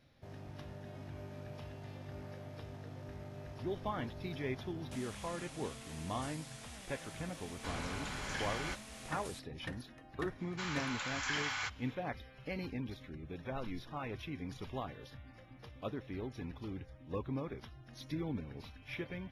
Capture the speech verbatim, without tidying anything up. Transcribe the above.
You'll find T J Tools gear hard at work in mines, petrochemical refineries, quarries, power stations, earth-moving manufacturers, in fact, any industry that values high-achieving suppliers. Other fields include locomotive, steel mills, shipping,